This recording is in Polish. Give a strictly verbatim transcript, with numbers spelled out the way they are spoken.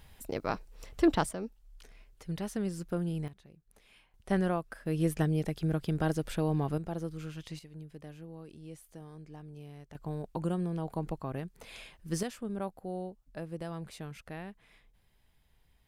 z nieba. Tymczasem? Tymczasem jest zupełnie inaczej. Ten rok jest dla mnie takim rokiem bardzo przełomowym. Bardzo dużo rzeczy się w nim wydarzyło i jest on dla mnie taką ogromną nauką pokory. W zeszłym roku wydałam książkę